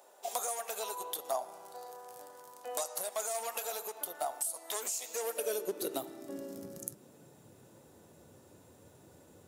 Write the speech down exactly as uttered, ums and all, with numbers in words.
ప్రేమగా ఉండగలుగుతున్నాం, భద్రమగా ఉండగలుగుతున్నాం, సంతోషంగా ఉండగలుగుతున్నాం.